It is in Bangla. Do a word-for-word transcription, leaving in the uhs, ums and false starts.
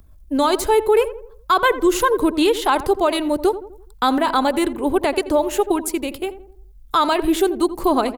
নয় ছয় করে আবার দূষণ ঘটিয়ে স্বার্থপরের মতো আমরা আমাদের গ্রহটাকে ধ্বংস করছি দেখে আমার ভীষণ দুঃখ হয়।